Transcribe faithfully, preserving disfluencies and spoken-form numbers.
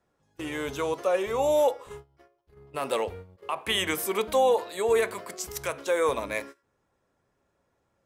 っていう状態をなんだろうアピールするとようやく口使っちゃうようなね